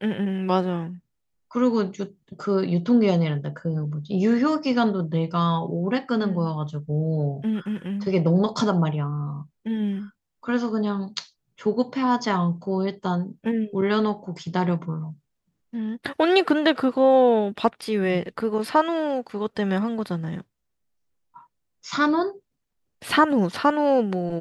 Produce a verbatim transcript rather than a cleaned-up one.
응, 응, 맞아. 그리고 유, 그 유통기한이란다. 그 뭐지? 유효기간도 내가 오래 끄는 응, 거여가지고 응, 응, 응, 되게 넉넉하단 말이야. 응, 그래서 그냥 조급해하지 않고 일단 응, 올려놓고 기다려보려. 응. 언니, 근데 그거 봤지, 왜? 음. 그거 산후 그것 때문에 한 거잖아요. 산혼? 산후, 산후 뭐